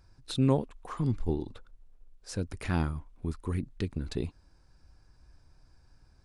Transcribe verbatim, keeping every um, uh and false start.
"It's not crumpled," said the cow with great dignity.